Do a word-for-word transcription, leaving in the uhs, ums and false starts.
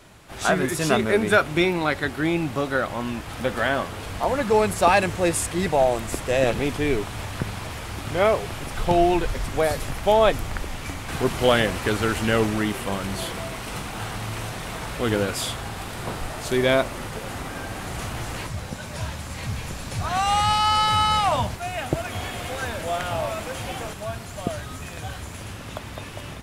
She, I haven't seen that movie. She ends up being like a green booger on the ground. I want to go inside and play skee ball instead. Yeah, me too. No, it's cold, it's wet, it's fun. We're playing because there's no refunds. Look at this. See that?